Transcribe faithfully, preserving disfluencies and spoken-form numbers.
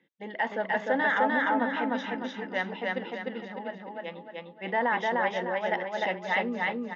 للأسف، بس أنا عمومًا ما باحبش حد يعني باحب باحب اللي هو يعني يعني بدلع شوية اللي هو لأ تشجّعيني